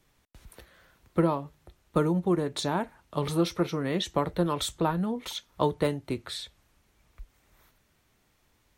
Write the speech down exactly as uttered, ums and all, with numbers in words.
Però, per un pur atzar, els dos presoners porten els plànols autèntics.